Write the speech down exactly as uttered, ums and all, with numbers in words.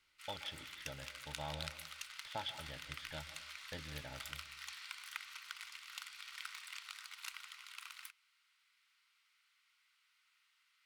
Oczy fioletowałe, twarz azjatyczka, bez wyrazu.